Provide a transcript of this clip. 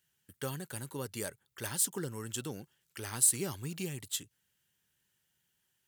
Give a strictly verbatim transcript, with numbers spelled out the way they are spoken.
ஸ்ட்ரிக்ட்டான கணக்கு வாத்தியார் கிளாசுக்குள்ள நுழைஞ்சதும் கிளாஸே அமைதியாயிடுச்சு.